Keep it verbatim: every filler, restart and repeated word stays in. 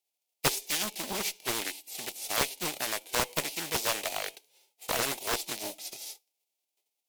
Es diente ursprünglich zur Bezeichnung einer körperlichen Besonderheit, vor allem großen Wuchses.